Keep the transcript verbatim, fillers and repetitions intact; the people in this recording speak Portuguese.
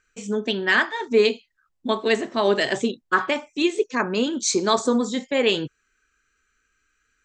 Não tem nada a ver uma coisa com a outra. Assim, até fisicamente, nós somos diferentes.